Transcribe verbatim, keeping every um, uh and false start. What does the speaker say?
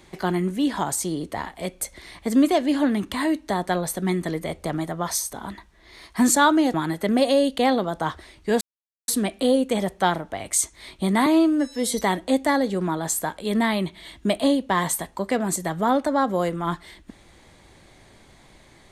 ekainen viha siitä, että, että miten vihollinen käyttää tällaista mentaliteettia meitä vastaan. Hän saa miettimään, että me ei kelvata, jos me ei tehdä tarpeeksi. Ja näin me pysytään etäällä Jumalasta ja näin me ei päästä kokemaan sitä valtavaa voimaa,